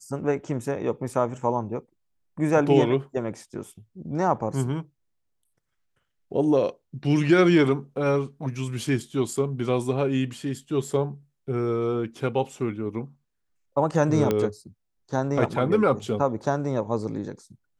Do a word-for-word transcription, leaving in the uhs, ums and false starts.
ve kimse yok, misafir falan da yok. Güzel bir yemek Doğru. yemek istiyorsun. Ne Hı yaparsın? hı. Valla burger yerim eğer ucuz bir şey istiyorsam. Biraz daha iyi bir şey istiyorsam eee, kebap söylüyorum. Ama kendin Eee yapacaksın. Kendin ha yapman kendim gerekiyor. yapacağım. Tabii kendin yap, hazırlayacaksın.